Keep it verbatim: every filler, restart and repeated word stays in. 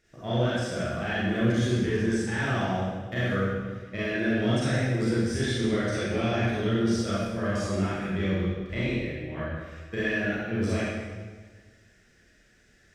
all that stuff. I had no interest in business at all, ever. And then once I was in a position where it's like, well, I have to learn this stuff or else I'm not going to be able to paint anymore, then it was like,